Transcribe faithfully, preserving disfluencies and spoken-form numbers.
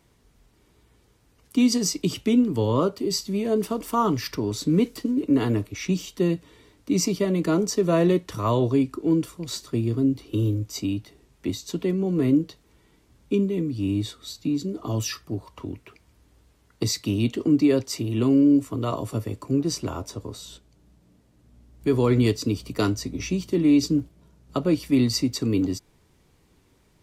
Dieses Ich-Bin-Wort ist wie ein Fanfarenstoß mitten in einer Geschichte, die sich eine ganze Weile traurig und frustrierend hinzieht, bis zu dem Moment, in dem Jesus diesen Ausspruch tut. Es geht um die Erzählung von der Auferweckung des Lazarus. Wir wollen jetzt nicht die ganze Geschichte lesen, aber ich will sie zumindest